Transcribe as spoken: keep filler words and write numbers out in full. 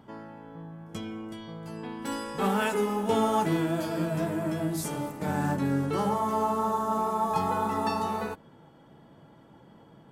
By the waters of Babylon.